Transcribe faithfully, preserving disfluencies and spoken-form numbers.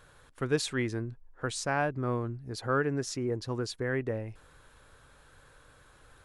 For this reason, her sad moan is heard in the sea until this very day.